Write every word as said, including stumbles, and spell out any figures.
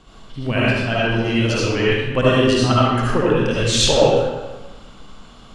He went, I believe, as awake, but it is not recorded that he spoke.